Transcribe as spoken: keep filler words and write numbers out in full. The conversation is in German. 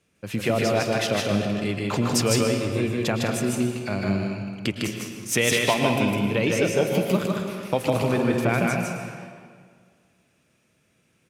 Fünf Jahre Wettbestand in Q zwei Champions League. Ähm, gibt, gibt sehr, sehr spannende Reisen, hoffentlich. Hoffentlich wieder mit Fans.